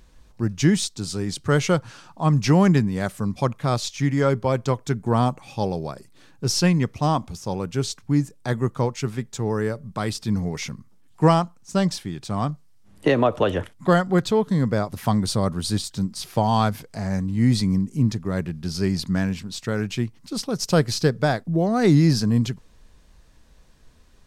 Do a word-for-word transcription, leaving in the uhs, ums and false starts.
reduce disease pressure, I'm joined in the Afrin podcast studio by Doctor Grant Holloway, a senior plant pathologist with Agriculture Victoria based in Horsham. Grant, thanks for your time. Yeah, my pleasure. Grant, we're talking about the fungicide resistance five and using an integrated disease management strategy. Just let's take a step back. Why is an integrated